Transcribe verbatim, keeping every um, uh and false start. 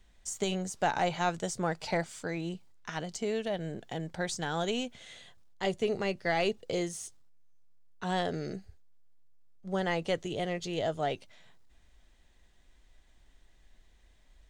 things, but I have this more carefree attitude and, and personality. I think my gripe is um when I get the energy of like